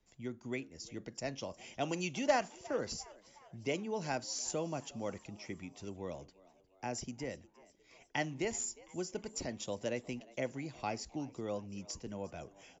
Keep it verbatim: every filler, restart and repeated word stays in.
your greatness, your potential. And when you do that first, then you will have so much more to contribute to the world, as he did. And this was the potential that I think every high school girl needs to know about.